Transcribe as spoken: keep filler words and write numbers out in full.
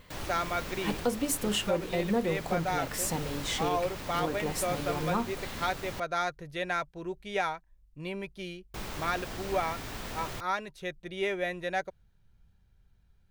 Hát az biztos, hogy egy nagyon komplex személyiség volt Lesner Jonna. खाद्य पदार्थ जेना पुरुकिया, निमकी, मालपुआ आ आन क्षेत्रीय व्यंजनक